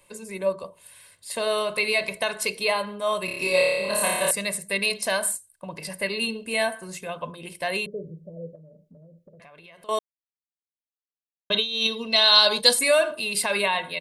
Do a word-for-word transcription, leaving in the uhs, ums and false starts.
No sé si loco. Yo tenía que estar chequeando de que unas habitaciones estén hechas, como que ya estén limpias, entonces yo iba con mi listadito y buscaba como, ¿no? Que abría todo. Abrí una habitación y ya había alguien.